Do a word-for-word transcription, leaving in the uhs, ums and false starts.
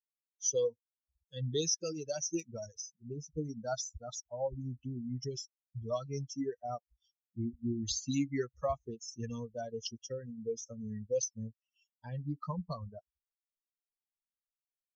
So, and basically that's it, guys. Basically that's that's all you do. You just log into your app. You, you receive your profits, you know, that it's returning based on your investment, and you compound that.